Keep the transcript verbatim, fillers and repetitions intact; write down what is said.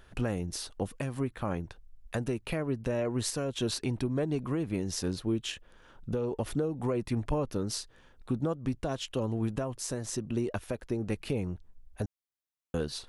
planes of every kind, and they carried their researches into many grievances which, though of no great importance, could not be touched on without sensibly affecting the king and others.